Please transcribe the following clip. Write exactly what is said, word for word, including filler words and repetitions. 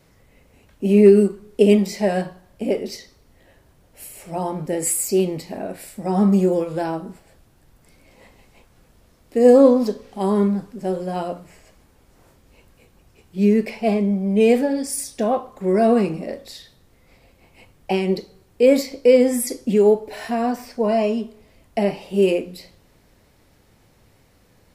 You enter it from the center, from your love. Build on the love. You can never stop growing it, and it is your pathway ahead.